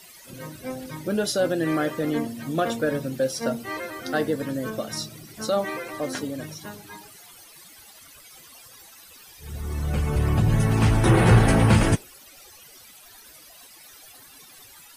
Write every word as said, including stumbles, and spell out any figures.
Windows seven, in my opinion, much better than Vista. I give it an A plus. So, I'll see you next time.